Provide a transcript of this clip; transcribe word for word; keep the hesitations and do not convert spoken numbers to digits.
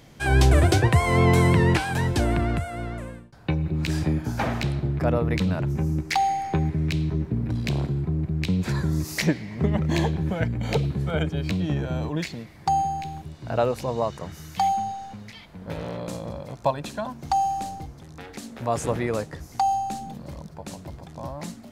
Karol Brickner. To je těžký. Uh, uliční. Radoslav Láto. Uh, Palička. Václav Vílek. Uh, pa, pa, pa, pa, pa.